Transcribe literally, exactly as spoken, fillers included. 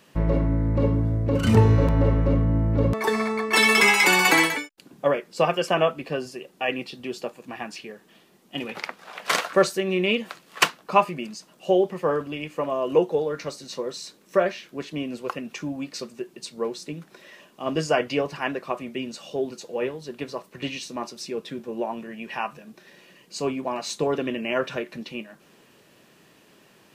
Alright, so I have to stand up because I need to do stuff with my hands here. Anyway, first thing you need, coffee beans. Whole, preferably from a local or trusted source. Fresh, which means within two weeks of the, its roasting. Um, this is the ideal time that coffee beans hold its oils. It gives off prodigious amounts of C O two the longer you have them. So you want to store them in an airtight container.